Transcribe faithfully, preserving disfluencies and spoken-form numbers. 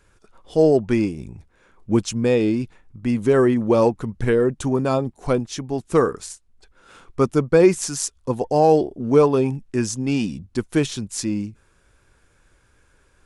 whole being, which may be very well compared to an unquenchable thirst. But the basis of all willing is need, deficiency,